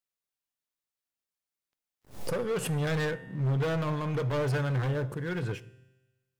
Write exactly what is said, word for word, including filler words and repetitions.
Tabii olsun, yani modern anlamda bazen hani hayal kuruyoruz ya.